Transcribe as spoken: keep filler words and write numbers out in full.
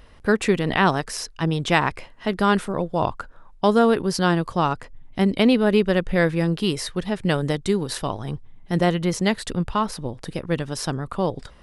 Gertrude and Alex, I mean Jack, had gone for a walk, although it was nine o'clock, and anybody but a pair of young geese would have known that dew was falling, and that it is next to impossible to get rid of a summer cold.